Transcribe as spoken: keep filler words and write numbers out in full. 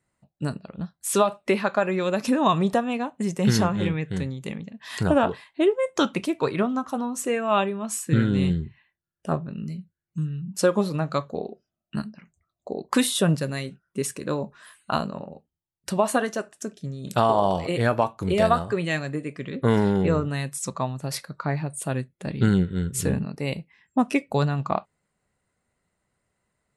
なんだろうな、座って測るようだけど、まあ、見た目が自転車ヘルメットに似てるみたいな。うんうんうん、ただ、ヘルメットって結構いろんな可能性はありますよね。うん、多分ね。うん。それこそなんかこう、なんだろう、こう、クッションじゃないですけど、あの、飛ばされちゃった時に、ああ、エアバッグみたいな。エアバッグみたいなのが出てくるようなやつとかも確か開発されたりするので、うんうんうん、まあ結構なんか、